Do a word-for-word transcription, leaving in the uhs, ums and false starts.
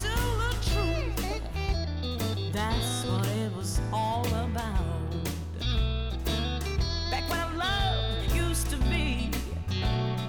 tell the truth. That's what it was all about. Back when our love used to be